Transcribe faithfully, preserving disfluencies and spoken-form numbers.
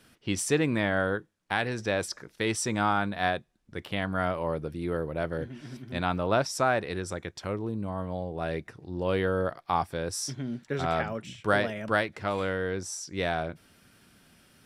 he's sitting there at his desk facing on at the camera or the viewer or whatever. And on the left side, it is like a totally normal, like lawyer office. Mm-hmm. There's uh, a couch, bright, a lamp. bright colors. Yeah.